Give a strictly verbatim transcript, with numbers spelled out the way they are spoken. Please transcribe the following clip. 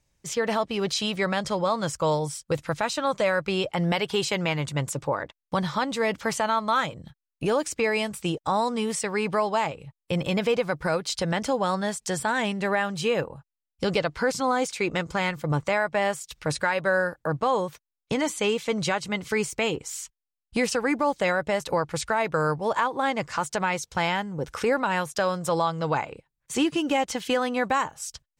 is here to help you achieve your mental wellness goals with professional therapy and medication management support. one hundred percent online. You'll experience the all-new Cerebral Way, an innovative approach to mental wellness designed around you. You'll get a personalized treatment plan from a therapist, prescriber, or both in a safe and judgment-free space. Your Cerebral therapist or prescriber will outline a customized plan with clear milestones along the way, so you can get to feeling your best.